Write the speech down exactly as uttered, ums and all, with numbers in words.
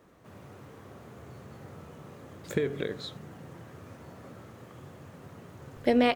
Fehlplex. Bemerkenswert.